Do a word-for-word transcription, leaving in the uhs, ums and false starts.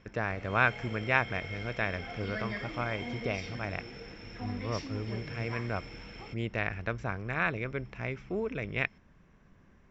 เข้าใจแต่ว่าคือมันยากแหละฉันเข้าใจแต่เธอก็ต้องค่อยๆชี้แจงเข้าไปแหละอืมว่าแบบเออเมืองไทยมันแบบมีแต่อาหารตามสั่งนะอะไรเงี้ยเป็นไทยฟู้ดอะไรเงี้ย